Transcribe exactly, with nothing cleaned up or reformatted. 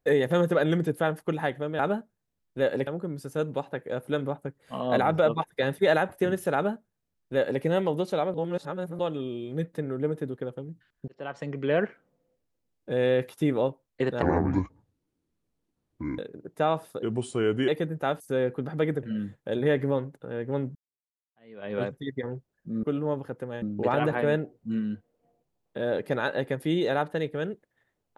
يعني فاهم، هتبقى انليمتد فعلا في كل حاجه، فاهم يلعبها. لا- لكن ممكن مسلسلات براحتك، افلام براحتك، اه العاب بقى بالظبط. براحتك. يعني في العاب كتير نفسي العبها، لا- لكن انا ما بفضلش العبها طول مش عامل موضوع النت انه ليميتد وكده، فاهمني. بتلعب سنجل بلاير؟ آه كتير اه. ايه ده بتلعب؟ يعني تعرف، بص هي دي. اكيد انت عارف، كنت بحبها جدا، امم. اللي هي جراند جراند ايوه ايوه ايوه. كتير يعني، مم. كل ما بختمها يعني. بتلعب وعندك حاجه؟ كمان امم. آه، كان ع- كان في العاب تانية كمان